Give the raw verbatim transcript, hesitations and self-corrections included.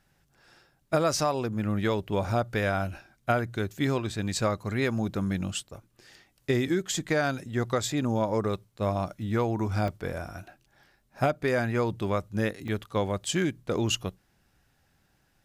Älä salli minun joutua häpeään, älkööt viholliseni saako riemuita minusta. Ei yksikään, joka sinua odottaa, joudu häpeään. Häpeään joutuvat ne, jotka ovat syyttä uskottaa.